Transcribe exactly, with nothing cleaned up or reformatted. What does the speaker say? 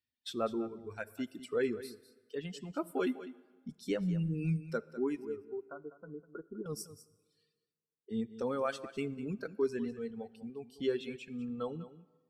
lá do, do Rafiki Trails, que a gente nunca foi, e que é muita coisa voltada também para crianças. Então eu acho que tem muita coisa ali no Animal Kingdom que a gente não